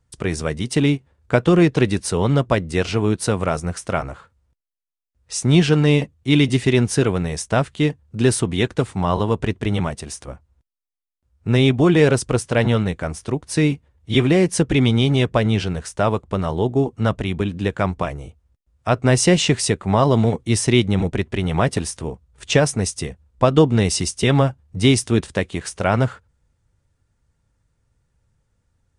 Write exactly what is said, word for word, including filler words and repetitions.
производителей, которые традиционно поддерживаются в разных странах. Сниженные или дифференцированные ставки для субъектов малого предпринимательства. Наиболее распространенной конструкцией является применение пониженных ставок по налогу на прибыль для компаний, относящихся к малому и среднему предпринимательству. В частности, подобная система действует в таких странах,